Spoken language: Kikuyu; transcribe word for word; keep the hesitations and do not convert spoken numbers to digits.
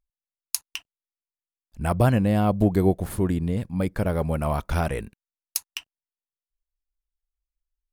Namba nene ya ambunge gũkũ bũrũri-inĩ maikaraga mwena wa Karen.